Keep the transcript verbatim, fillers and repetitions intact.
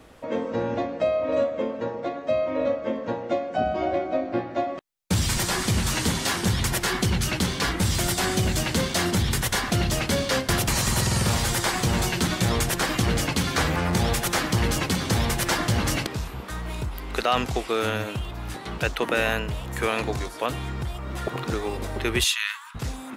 그 다음 곡은 베토벤 교향곡 육 번, 그리고 드뷔시의